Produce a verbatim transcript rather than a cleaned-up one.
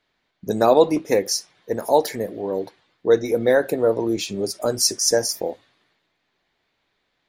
The novel depicts an alternate world where the American Revolution was unsuccessful.